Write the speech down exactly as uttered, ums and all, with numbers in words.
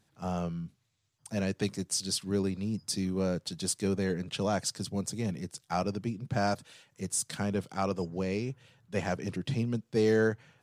Um, and I think it's just really neat to uh, to just go there and chillax because, once again, it's out of the beaten path. It's kind of out of the way. They have entertainment there.